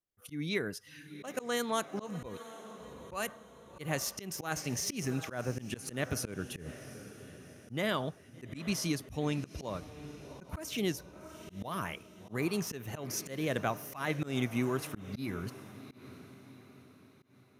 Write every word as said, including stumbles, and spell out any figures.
a few years, like a landlocked love boat. But it has stints lasting seasons rather than just an episode or two. Now, the B B C is pulling the plug. The question is, why? Ratings have held steady at about five million viewers for years.